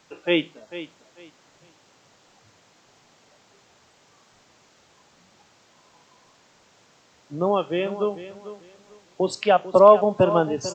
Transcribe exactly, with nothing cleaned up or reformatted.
Eita, eita, eita. Não havendo os que aprovam permanecer.